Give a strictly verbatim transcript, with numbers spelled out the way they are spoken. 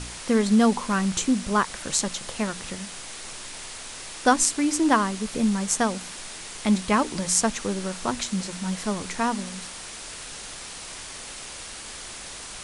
There is no crime too black for such a character. Thus reasoned I within myself, and doubtless such were the reflections of my fellow travelers.